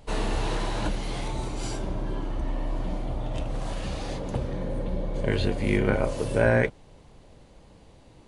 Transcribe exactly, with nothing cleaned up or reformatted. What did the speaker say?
There's a view out the back.